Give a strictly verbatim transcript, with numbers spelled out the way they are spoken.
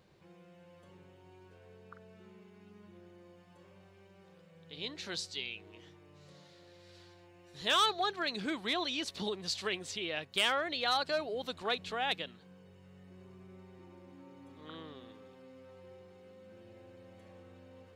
Interesting. Now I'm wondering who really is pulling the strings here. Garen, Iago, or the Great Dragon? Hmm.